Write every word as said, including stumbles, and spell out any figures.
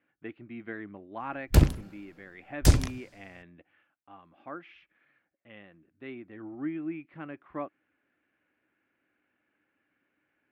They can be very melodic, they can be very heavy and um, harsh, and they they really kind of cru-